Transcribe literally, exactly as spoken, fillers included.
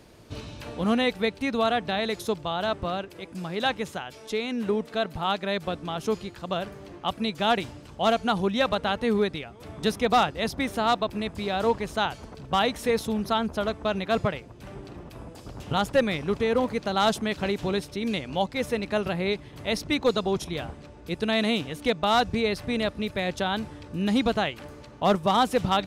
उन्होंने एक व्यक्ति द्वारा डायल एक सौ बारह पर एक महिला के साथ चेन लूटकर भाग रहे बदमाशों की खबर अपनी गाड़ी और अपना हुलिया बताते हुए दिया, जिसके बाद एसपी साहब अपने पीआरओ के साथ बाइक से सुनसान सड़क पर निकल पड़े। रास्ते में लुटेरों की तलाश में खड़ी पुलिस टीम ने मौके से निकल रहे एसपी को दबोच लिया। इतना ही नहीं, इसके बाद भी एसपी ने अपनी पहचान नहीं बताई और वहां से भाग